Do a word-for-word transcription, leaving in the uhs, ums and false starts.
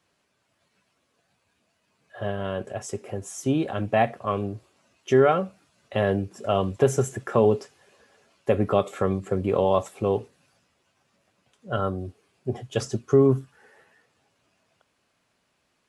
And as you can see, I'm back on Jira, and um, this is the code that we got from, from the OAuth flow. Um, just to prove